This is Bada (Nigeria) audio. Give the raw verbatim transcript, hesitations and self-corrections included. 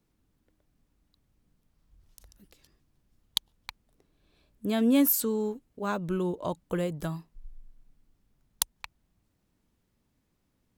Nyam nyesu wa blo oklo edan.